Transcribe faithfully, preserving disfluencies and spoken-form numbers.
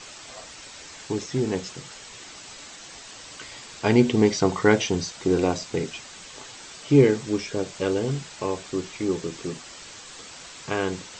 We'll see you next time. I need to make some corrections to the last page. Here we should have ln of root three over two, and